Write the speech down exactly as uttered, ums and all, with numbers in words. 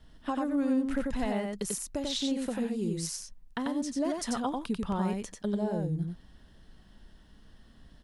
Have a room prepared especially for her use, and let her occupy it alone.